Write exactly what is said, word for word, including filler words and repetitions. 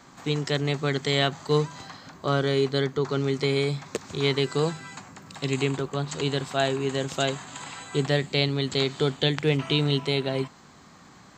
Pin करने पड़ते हैं आपको और इधर टोकन मिलते हैं। ये देखो रिडीम टोकन, इधर फाइव, इधर फाइव, इधर टेन मिलते हैं, टोटल ट्वेंटी मिलते हैं गाइस।